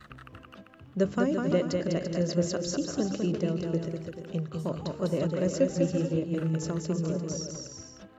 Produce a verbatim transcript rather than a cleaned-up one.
The five debt collectors were subsequently dealt with in court for their aggressive behavior and insulting words.